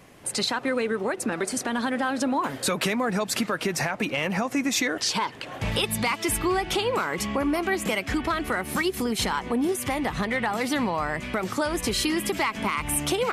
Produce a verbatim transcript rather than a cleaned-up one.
It's to Shop Your Way Rewards members who spend one hundred dollars or more. So Kmart helps keep our kids happy and healthy this year? Check. It's back to school at Kmart, where members get a coupon for a free flu shot when you spend one hundred dollars or more. From clothes to shoes to backpacks, Kmart